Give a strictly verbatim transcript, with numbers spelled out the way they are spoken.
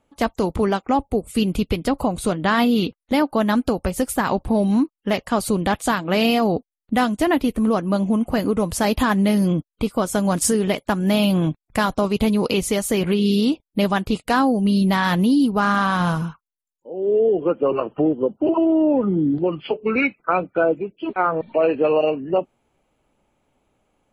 จับตัวผู้ลักลอบปลูกฝิ่นที่เป็นเจ้าของสวนได้แล้วก็นำตัวไปศึกษาอบรมและเข้าศูนย์ดัดสร้างแล้วดังเจ้าหน้าที่ตำรวจเมืองหุ้นแขวงอุดมไซทานหนึ่งที่ขอสงวนชื่อและตำแหน่งกล่าวต่อวิทยุเอเชียเสรีในวันที่เก้ามีนานี้ว่าโอ้ก็จะหลักปลูกกับปูนบนสุกลิกทางไกลที่ทางไปกับเรา